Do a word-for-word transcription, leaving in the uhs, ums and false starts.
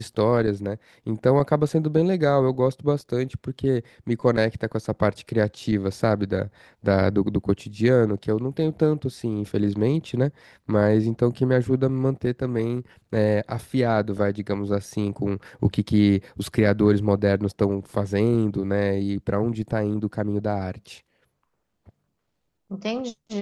histórias, né? Então acaba sendo bem legal, eu gosto bastante porque me conecta com essa parte criativa, sabe? Da, da- do, do cotidiano, que eu não tenho tanto assim, infelizmente, né? Mas então que me ajuda a me manter também eh, afiado, vai, digamos assim, com o que, que os criadores modernos estão fazendo, né? E para onde está indo o caminho da arte. Entendi.